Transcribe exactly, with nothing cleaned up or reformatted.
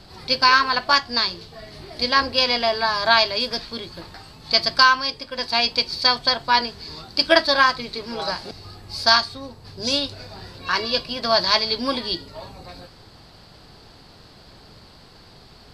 ते काय आम्हाला पाहत नाही. ते लांब गेलेला राहिला इगतपुरीकडं. त्याचं काम आहे तिकडंच आहे. त्याचं संसार पाणी तिकडंच राहतो. ते मुलगा, सासू, मी आणि एक विधवा झालेली मुलगी.